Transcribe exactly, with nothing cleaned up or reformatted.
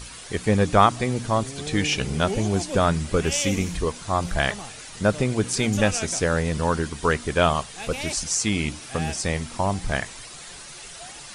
If in adopting the Constitution nothing was done but acceding to a compact, nothing would seem necessary in order to break it up, but to secede from the same compact.